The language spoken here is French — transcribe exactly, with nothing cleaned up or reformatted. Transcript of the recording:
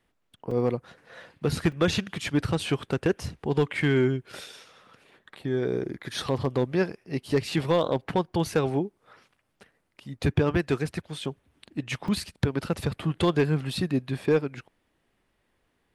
Ouais, voilà. Bah, ce serait une machine que tu mettras sur ta tête pendant que, que, que tu seras en train de dormir et qui activera un point de ton cerveau qui te permet de rester conscient. Et du coup, ce qui te permettra de faire tout le temps des rêves lucides et de faire du coup.